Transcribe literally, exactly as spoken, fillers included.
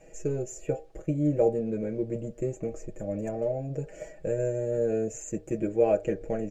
surpris lors d'une de mes mobilités, donc c'était en Irlande, euh, c'était de voir à quel point les